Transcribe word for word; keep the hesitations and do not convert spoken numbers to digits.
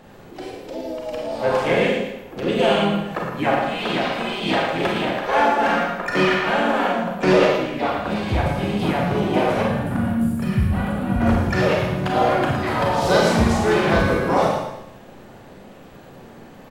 Okej, brilliant. Yucky, yucky, yucky, yucky. Ah, ah, yucky, yucky, yucky, yucky, yucky. Sesame Street has been brought